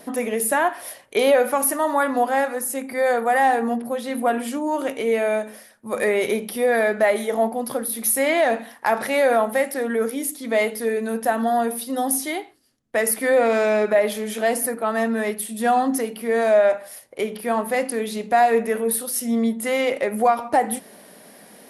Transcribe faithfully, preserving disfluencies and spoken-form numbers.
intégrer ça. Et euh, forcément, moi, mon rêve, c'est que euh, voilà, mon projet voit le jour et euh, vo- et et que euh, bah, il rencontre le succès. Euh, Après, euh, en fait, le risque, il va être euh, notamment euh, financier. Parce que euh, bah, je, je reste quand même étudiante et que euh, et que en fait j'ai pas euh, des ressources illimitées, voire pas du